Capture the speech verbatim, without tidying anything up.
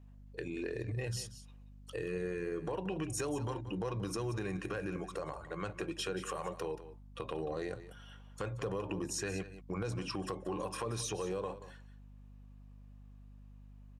ال- الناس. آه، برضو بتزود برضو برضو بتزود الانتماء للمجتمع لما انت بتشارك في اعمال تو- تطوعيه. فانت برضو بتساهم والناس بتشوفك، والاطفال الصغيره